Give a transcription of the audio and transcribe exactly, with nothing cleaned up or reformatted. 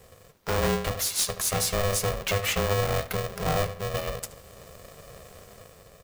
Early successor is the Egyptian American Black Knight.